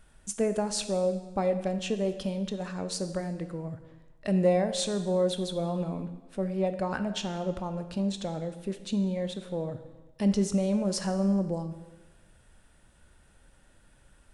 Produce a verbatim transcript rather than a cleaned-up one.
As they thus rode, by adventure they came to the house of Brandegore, and there Sir Bors was well known, for he had gotten a child upon the king's daughter fifteen years afore, and his name was Helen le Blanc.